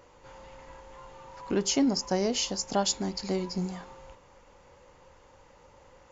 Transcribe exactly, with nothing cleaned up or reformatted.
включи настоящее страшное телевидение